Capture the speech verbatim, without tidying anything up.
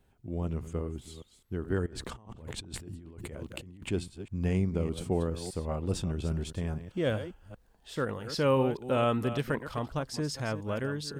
one of those? There are various complexes that you look at. Can you just name those for us so our listeners understand? Yeah, certainly. So um, the different complexes have letters